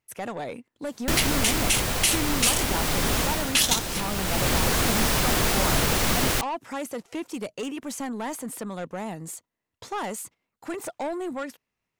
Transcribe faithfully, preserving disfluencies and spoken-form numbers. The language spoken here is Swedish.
getaway. Like your new minute. Your new luggage outfit with buttery soft towel and leather bags from twenty-four. And it's all priced at fifty to eighty percent less than similar brands. Plus, Quince only works